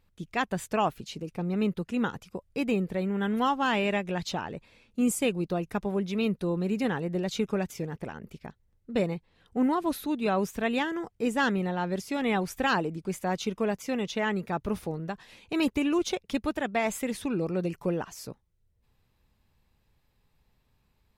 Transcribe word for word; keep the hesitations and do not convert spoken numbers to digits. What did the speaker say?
catastrofici del cambiamento climatico ed entra in una nuova era glaciale in seguito al capovolgimento meridionale della circolazione atlantica. Bene, un nuovo studio australiano esamina la versione australe di questa circolazione oceanica profonda e mette in luce che potrebbe essere sull'orlo del collasso.